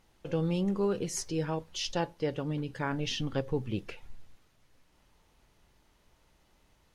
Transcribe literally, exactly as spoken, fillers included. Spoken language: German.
Santo Domingo ist die Hauptstadt der Dominikanischen Republik.